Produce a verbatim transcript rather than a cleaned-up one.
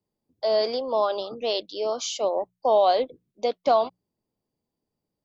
early morning radio show called The Tom